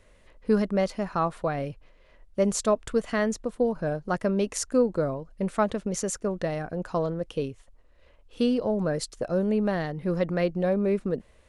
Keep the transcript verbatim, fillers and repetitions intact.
who had met her halfway, then stopped with hands before her like a meek schoolgirl in front of Missus Kildare and Colin McKeith, he almost the only man who had made no movement.